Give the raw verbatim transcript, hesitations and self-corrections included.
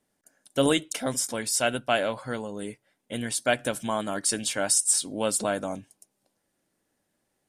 The lead counsellor cited by O'Hurley in respect of Monarch's interests was Lydon.